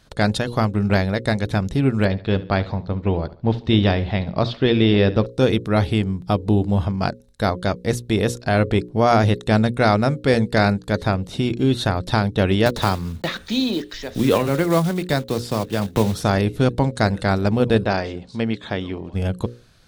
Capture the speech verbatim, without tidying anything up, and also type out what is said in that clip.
การใช้ความรุนแรงและการกระทำที่รุนแรงเกินไปของตำรวจมุฟตีใหญ่แห่งออสเตรเลียดรอิบราฮิมอับูมูฮัมหมัดกล่าวกับ เอส บี เอส Arabic ว่าเหตุการณ์ดังกล่าวนั้นเป็นการกระทำที่อื้อฉาวทางจริยธรรมเราเรียกร้องให้มีการตรวจสอบอย่างโปร่งใสเพื่อป้องกันการละเมิดใดๆไม่มีใครอยู่เหนือกฎ